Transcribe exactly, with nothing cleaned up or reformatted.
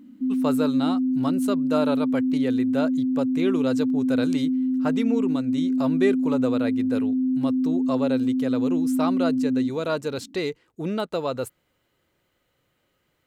ಫಝಲ್ನ ಮನ್ಸಬ್ದಾರರ ಪಟ್ಟಿಯಲ್ಲಿದ್ದ ಇಪ್ಪತ್ತೇಳು ರಜಪೂತರಲ್ಲಿ ಹದಿಮೂರು ಮಂದಿ ಅಂಬೇರ್ ಕುಲದವರಾಗಿದ್ದರು ಮತ್ತು ಅವರಲ್ಲಿ ಕೆಲವರು ಸಾಮ್ರಾಜ್ಯದ ಯುವರಾಜರಷ್ಟೇ ಉನ್ನತವಾದ